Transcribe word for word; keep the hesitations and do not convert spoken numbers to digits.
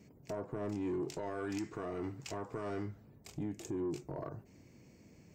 R prime U, R, U prime, R prime, U two, R.